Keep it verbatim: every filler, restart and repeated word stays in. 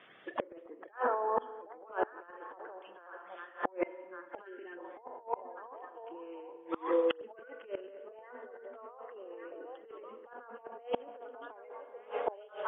se presentaron, bueno, además pues han tirado un poco, ¿no? Que, y bueno, que les vean sobre todo que necesitan hablar de ellos, pero no sabemos